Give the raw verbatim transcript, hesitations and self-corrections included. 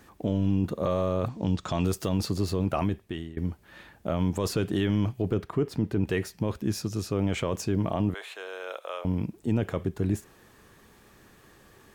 und, äh, und kann das dann sozusagen damit beheben. Ähm, was halt eben Robert Kurz mit dem Text macht, ist sozusagen, er schaut sich eben an, welche ähm, innerkapitalistischen